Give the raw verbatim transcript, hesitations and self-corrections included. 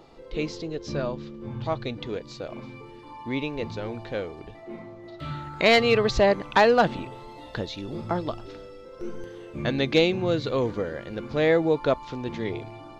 tasting itself, talking to itself, reading its own code. And the universe said, I love you, because you are love. And the game was over, and the player woke up from the dream.